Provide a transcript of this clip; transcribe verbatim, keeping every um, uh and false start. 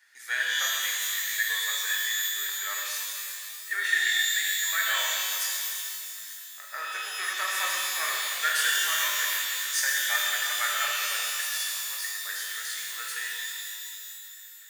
inverno tava bem frio, chegou a fazer menos dois graus. E eu achei bem, bem legal, assim. Até porque eu não tava fazendo nada, não deve ser tão legal pra quem sai de casa, vai trabalhar, trabalhar na produção, assim, não vai frio assim, não deve ser